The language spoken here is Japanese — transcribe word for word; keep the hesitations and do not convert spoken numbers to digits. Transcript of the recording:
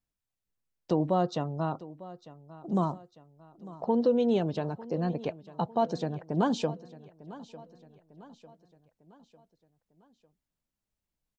とおばあちゃんが、まあ、コンドミニアムじゃなくて、なんだっけ、アパートじゃなくてマンション。